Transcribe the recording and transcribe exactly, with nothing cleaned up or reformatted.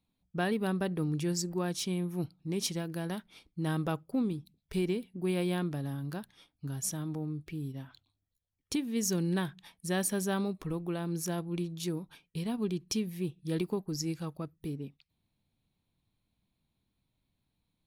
Baali bambadde omujoozi gwa kyenvu n'ekiragala namba kkumi Pele gwe yayambalanga ng'asamba omupiira. Ttivi zonna zaasazaamu pulogulaamu za bulijjo era buli ttivi yaliko okuziika kwa Pele.